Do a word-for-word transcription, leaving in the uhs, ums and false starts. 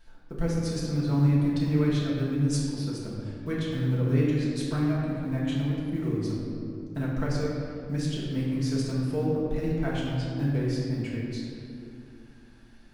The present system is only a continuation of the municipal system, which, in the Middle Ages, sprang up in connection with feudalism, an oppressive, mischief-making system full of petty passions and base intrigues.